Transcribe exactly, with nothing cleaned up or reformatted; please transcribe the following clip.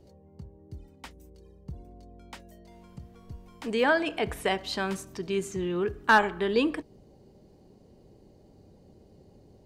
The only exceptions to this rule are the link